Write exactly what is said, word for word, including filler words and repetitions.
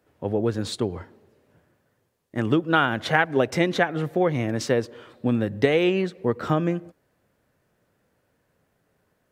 of what was in store. In Luke nine, chapter, like ten chapters beforehand, it says, when the days were coming